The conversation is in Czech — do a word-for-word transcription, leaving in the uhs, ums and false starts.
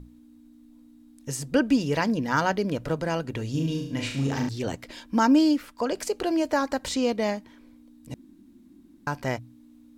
Z blbý ranní nálady mě probral kdo jiný než můj andílek. Mami, v kolik si pro mě táta přijede? Táte,